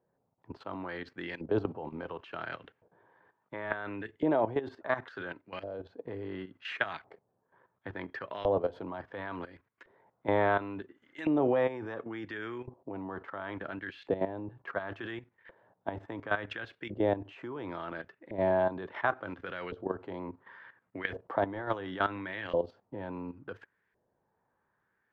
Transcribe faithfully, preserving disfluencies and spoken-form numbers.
in some ways the invisible middle child. And, you know, his accident was a shock, I think, to all of us in my family. And in the way that we do when we're trying to understand tragedy, I think I just began chewing on it. And it happened that I was working with primarily young males in the